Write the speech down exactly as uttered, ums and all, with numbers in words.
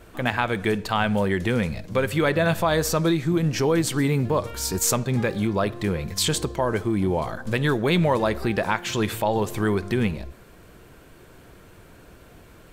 gonna have a good time while you're doing it. But if you identify as somebody who enjoys reading books, it's something that you like doing, it's just a part of who you are, then you're way more likely to actually follow through with doing it.